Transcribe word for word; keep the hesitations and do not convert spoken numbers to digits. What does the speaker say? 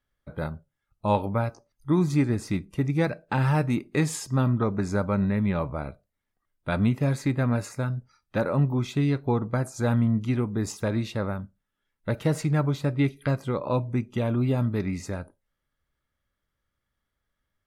عاقبت روزی رسید که دیگر احدی اسمم را به زبان نمی آورد و می ترسیدم اصلا در آن گوشه غربت زمینگیر و بستری شوم و کسی نباشد یک قطره آب به گلویم بریزد.